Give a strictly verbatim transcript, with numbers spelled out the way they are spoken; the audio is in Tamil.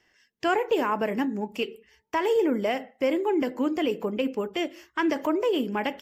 தொரட்டி ஆபரணம் மூக்கில், தலையிலுள்ள பெருங்கொண்ட கூந்தலை கொண்டை போட்டு அந்த கொண்டையை மடக்கி